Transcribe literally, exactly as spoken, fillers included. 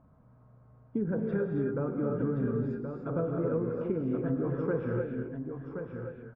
You have told me about your dreams, about the old king and your treasure, and your treasure.